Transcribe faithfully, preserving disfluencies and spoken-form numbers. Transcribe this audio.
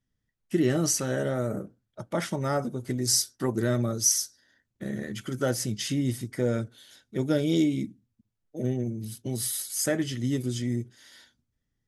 Criança, era apaixonado com aqueles programas, eh, de curiosidade científica. Eu ganhei uns, uns série de livros de